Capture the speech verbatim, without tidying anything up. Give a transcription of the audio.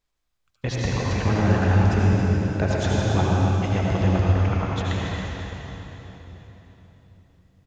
Este confirma la degradación, gracias al cual ella puede abandonar la mancha gris.